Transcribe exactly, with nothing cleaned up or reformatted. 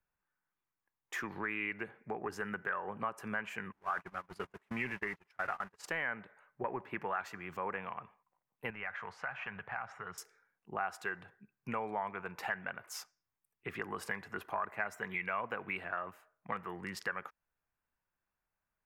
to read what was in the bill, not to mention larger members of the community, to try to understand what would people actually be voting on. In the actual session to pass this lasted no longer than ten minutes. If you're listening to this podcast, then you know that we have one of the least democratic